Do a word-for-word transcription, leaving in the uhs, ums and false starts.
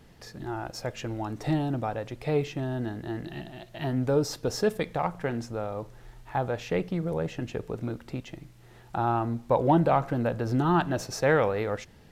uh, Section one ten about education, and, and, and those specific doctrines, though, have a shaky relationship with MOOC teaching. Um, but one doctrine that does not necessarily, or